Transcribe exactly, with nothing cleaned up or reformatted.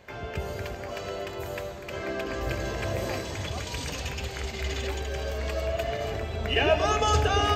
山本